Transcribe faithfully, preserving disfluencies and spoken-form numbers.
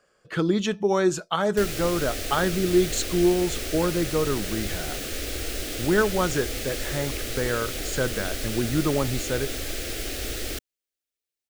Collegiate boys either go to Ivy League schools or they go to rehab. Where was it that Hank Baer said that? And were you the one who said it?